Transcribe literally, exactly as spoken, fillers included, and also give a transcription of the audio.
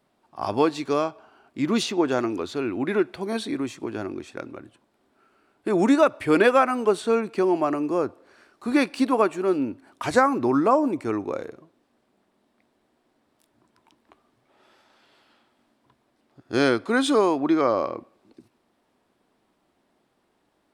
아버지가 이루시고자 하는 것을 우리를 통해서 이루시고자 하는 것이란 말이죠. 우리가 변해가는 것을 경험하는 것, 그게 기도가 주는 가장 놀라운 결과예요. 예, 그래서 우리가